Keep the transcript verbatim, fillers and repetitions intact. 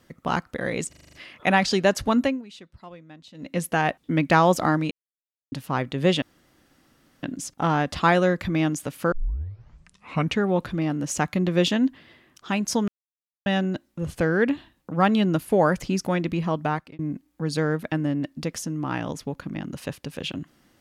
blackberries. And actually, that's one thing we should probably mention is that McDowell's army is into five divisions. Uh, Tyler commands the first. Hunter will command the second division. Heinzelman the third. Runyon the fourth. He's going to be held back in reserve. And then Dixon Miles will command the fifth division.